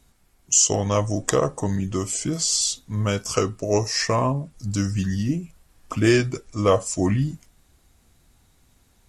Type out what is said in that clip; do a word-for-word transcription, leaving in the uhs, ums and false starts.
Son avocat commis d'office, maître Brochant de Villiers, plaide la folie.